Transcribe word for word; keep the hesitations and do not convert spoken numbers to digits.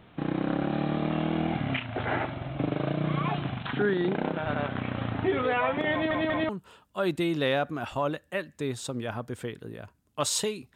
Three. Og i det lærer dem at holde alt det, som jeg har befalet jer. Og se,